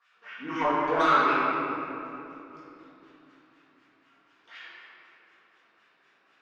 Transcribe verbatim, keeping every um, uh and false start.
You are dying.